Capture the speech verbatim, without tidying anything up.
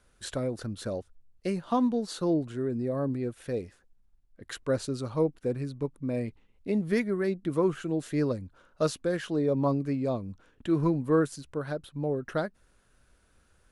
who styles himself a humble soldier in the army of faith, expresses a hope that his book may invigorate devotional feeling, especially among the young, to whom verse is perhaps more attractive.